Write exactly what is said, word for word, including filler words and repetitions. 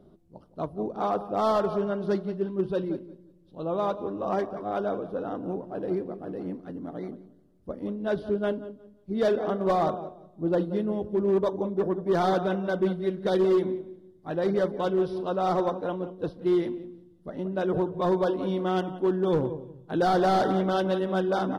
واقتفوا آثار سنن سيد المرسلين صلوات الله تعالى وسلامه عليه وعليهم أجمعين. فإن السنن هي الأنوار. وزينوا قلوبكم بحب هذا النبي الكريم عليه أفضل الصلاة وأكرم التسليم. فإن الحب هو الإيمان كله. ألا لا إيمان لمن لا